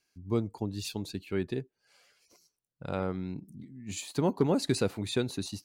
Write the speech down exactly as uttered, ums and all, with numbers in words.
bonnes conditions de sécurité. Euh, justement, comment est-ce que ça fonctionne ce système